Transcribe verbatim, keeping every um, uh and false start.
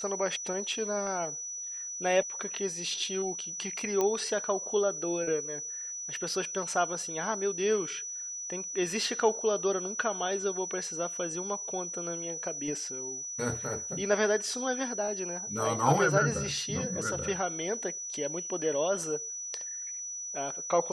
pensando bastante na, na época que existiu, que, que criou-se a calculadora, né? As pessoas pensavam assim, ah, meu Deus, tem, existe calculadora, nunca mais eu vou precisar fazer uma conta na minha cabeça. Ou- E na verdade isso não é verdade, né? Não, A- não é Apesar de verdade. Não existir é essa verdade. ferramenta que é muito poderosa, a